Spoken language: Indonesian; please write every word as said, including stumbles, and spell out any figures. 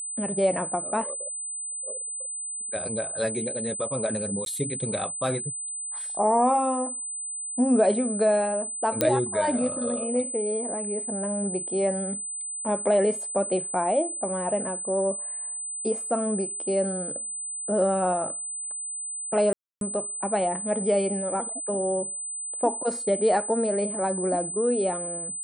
ngerjain apa-apa. Nggak nggak lagi nggak kerja apa-apa, nggak denger musik itu, nggak apa gitu. Oh, enggak juga. Tapi Nggak aku juga. lagi seneng ini Oh, sih, lagi seneng bikin uh, playlist Spotify. Kemarin aku iseng bikin uh, playlist untuk apa ya, ngerjain waktu fokus. Jadi aku milih lagu-lagu yang